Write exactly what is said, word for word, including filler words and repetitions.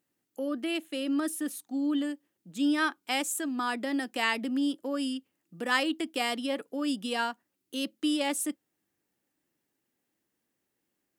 ओह्दे famous school जि'यां S modern academy होई ब्राइट कैरियर होई गेआ एपीऐस्स